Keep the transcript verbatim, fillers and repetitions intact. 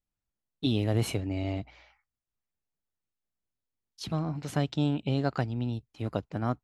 いい映画ですよね。一番本当最近映画館に見に行ってよかったなっ